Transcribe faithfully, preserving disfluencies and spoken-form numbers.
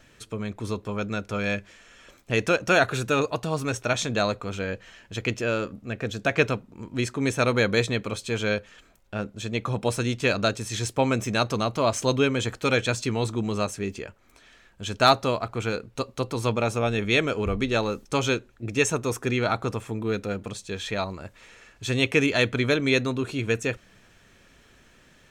Spomienku zodpovedné, to je hej, to, to je akože to, od toho sme strašne ďaleko, že, že keď keďže takéto výskumy sa robia bežne proste, že že niekoho posadíte a dáte si, že spomen si na to, na to a sledujeme, že ktoré časti mozgu mu zasvietia. Že táto, akože to, toto zobrazovanie vieme urobiť, ale to, že kde sa to skrýva, ako to funguje, to je proste šialné. Že niekedy aj pri veľmi jednoduchých veciach